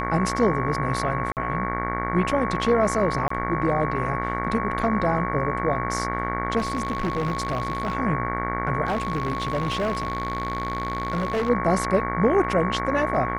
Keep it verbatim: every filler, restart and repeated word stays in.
and still there was no sign of rain. We tried to cheer ourselves up with the idea that it would come down all at once, just as the people had started for home, and were out of the reach of any shelter, and that they would thus get more drenched than ever.